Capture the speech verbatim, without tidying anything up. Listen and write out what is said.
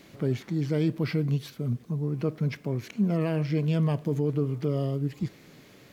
i za jej pośrednictwem mogły dotknąć Polski. Na razie nie ma powodów do wielkich